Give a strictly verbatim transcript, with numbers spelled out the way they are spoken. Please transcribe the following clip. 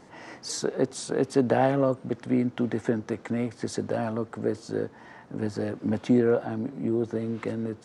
It's, it's, it's a dialogue between two different techniques. It's a dialogue with, uh, with the material I'm using, and it's